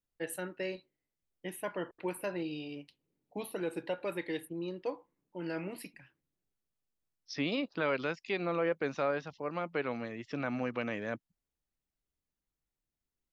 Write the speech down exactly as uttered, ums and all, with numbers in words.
Interesante esta propuesta de justo las etapas de crecimiento con la música. Sí, la verdad es que no lo había pensado de esa forma, pero me diste una muy buena idea.